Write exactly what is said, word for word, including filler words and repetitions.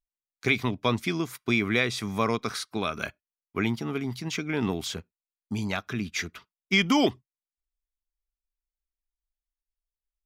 — крикнул Панфилов, появляясь в воротах склада. Валентин Валентинович оглянулся. «Меня кличут». «Иду!»